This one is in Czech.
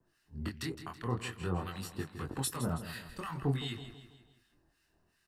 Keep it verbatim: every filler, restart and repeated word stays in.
kdy a proč byla na místě vůbec postavena. To nám poví